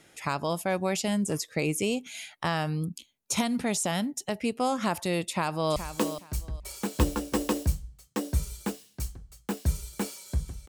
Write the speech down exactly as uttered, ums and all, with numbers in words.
travel for abortions. It's crazy. Um, ten percent of people have to travel. travel, travel.